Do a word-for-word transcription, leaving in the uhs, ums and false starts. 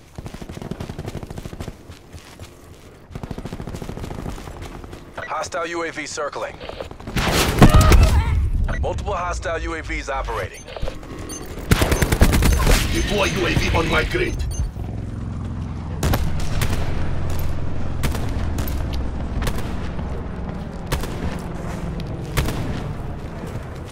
Hostile U A V circling. Multiple hostile U A Vs operating. Deploy U A V on my grid.